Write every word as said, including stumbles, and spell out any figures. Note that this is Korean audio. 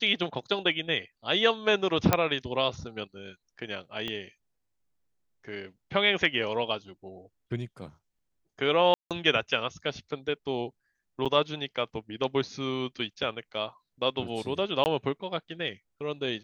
솔직히 좀 걱정되긴 해. 아이언맨으로 차라리 돌아왔으면은 그냥 아예 그 평행세계 열어가지고 그니까 그런 게 낫지 않았을까 싶은데 또 로다주니까 또 믿어볼 수도 있지 않을까. 나도 뭐 그렇지. 로다주 나오면 볼 것 같긴 해. 그런데